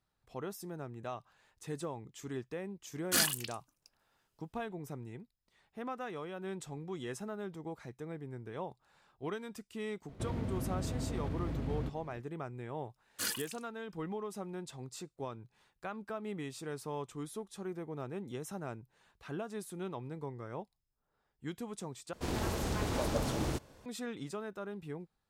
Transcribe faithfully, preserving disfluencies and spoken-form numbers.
버렸으면 합니다. 재정 줄일 땐 줄여야 합니다. 구팔공삼 님, 해마다 여야는 정부 예산안을 두고 갈등을 빚는데요. 올해는 특히 국정조사 실시 여부를 두고 더 말들이 많네요. 예산안을 볼모로 삼는 정치권, 깜깜이 밀실에서 졸속 처리되고 나는 예산안, 달라질 수는 없는 건가요? 유튜브 청취자, 실 이전에 따른 비용